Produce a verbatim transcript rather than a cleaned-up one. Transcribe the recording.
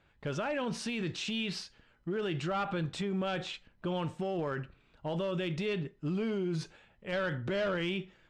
because I don't see the Chiefs really dropping too much going forward, although they did lose Eric Berry,